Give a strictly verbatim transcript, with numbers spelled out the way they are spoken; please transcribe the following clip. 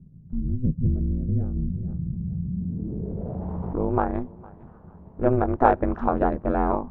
เสร็จพิมพ์วันนี้หรือยังรู้ไหมเรื่องนั้นกลายเป็นข่าวใหญ่ไปแล้ว